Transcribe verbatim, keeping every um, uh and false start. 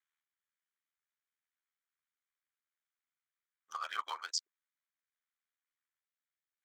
Mario Gomez.